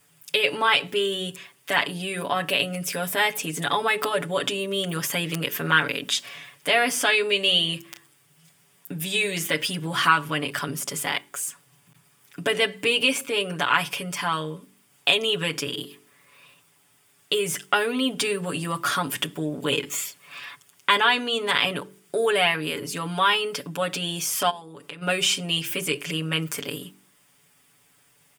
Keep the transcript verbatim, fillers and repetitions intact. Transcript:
It might be that you are getting into your thirties and, oh my God, what do you mean you're saving it for marriage? There are so many views that people have when it comes to sex. But the biggest thing that I can tell anybody is only do what you are comfortable with. And I mean that in all areas, your mind, body, soul, emotionally, physically, mentally.